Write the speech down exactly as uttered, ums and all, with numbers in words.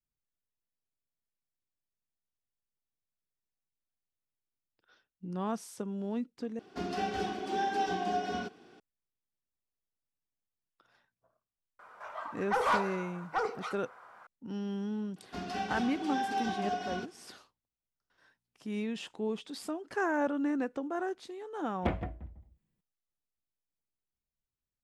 Nossa, muito legal. Eu sei. A tra- Hum, amigo, mas você tem dinheiro para isso? Que os custos são caros, né? Não é tão baratinho, não.